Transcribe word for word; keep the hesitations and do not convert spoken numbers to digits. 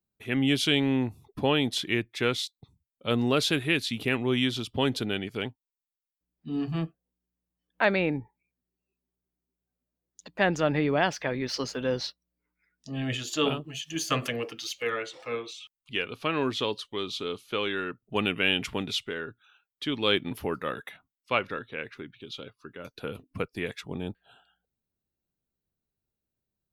him using points, it just, unless it hits, he can't really use his points in anything. Mm-hmm. I mean, depends on who you ask how useless it is. I mean, we should still, well, we should do something with the despair, I suppose. Yeah, the final results was a failure, one advantage, one despair, two light, and four dark. Five dark, actually, because I forgot to put the extra one in.